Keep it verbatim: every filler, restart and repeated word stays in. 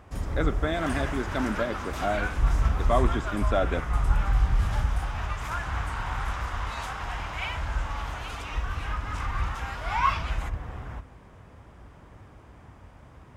As a fan, I'm happy it's coming back, but I, if I was just inside that.